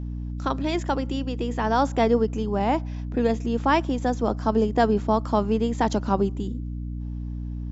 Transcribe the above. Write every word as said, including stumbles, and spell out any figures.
Complaints committee meetings are now scheduled weekly where, previously, five cases were accumulated before convening such a committee.